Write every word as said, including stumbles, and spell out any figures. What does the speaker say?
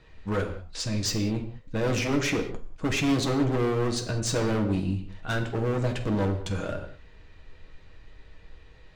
"Ruh," says he, "there's your ship, for she is all yours, and so are we, and all that belong to her."